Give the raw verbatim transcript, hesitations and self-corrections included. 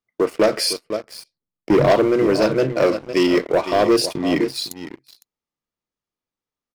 reflects the Ottoman resentment of the Wahhabist views.